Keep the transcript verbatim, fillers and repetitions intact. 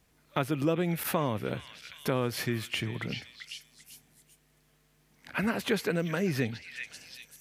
as a loving father does his children. And that's just an amazing